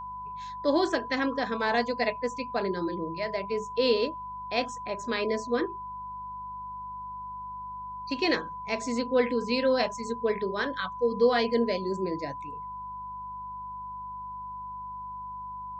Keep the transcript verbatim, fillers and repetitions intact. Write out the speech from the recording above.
तो हो सकता है हम हमारा जो कैरेक्टरिस्टिक पॉलिनोमियल हो गया that is a x x minus one, ठीक है ना, x is equal to zero, x is equal to one, आपको दो आइगन वैल्यूज मिल जाती है।